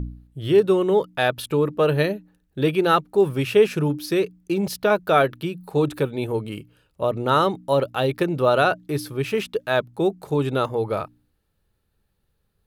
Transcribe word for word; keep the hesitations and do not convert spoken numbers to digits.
ये दोनों app store पर हैं, लेकिन आपको विशेष रूप से इंस्टाकार्ट की खोज करनी होगी और नाम और आइकन द्वारा इस विशिष्ट ऐप को खोजना होगा।